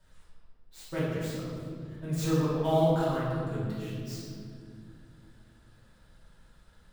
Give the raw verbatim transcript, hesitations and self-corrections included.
Spread yourself, and serve up all kinds of good dishes.